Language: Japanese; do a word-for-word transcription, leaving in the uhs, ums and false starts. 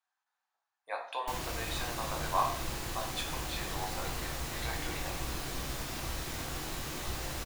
やっと乗った電車の中ではあっちこっちへ飛ばされてぐちゃぐちゃになります。